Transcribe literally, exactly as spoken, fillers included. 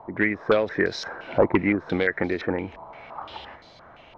degrees Celsius. I could use some air conditioning.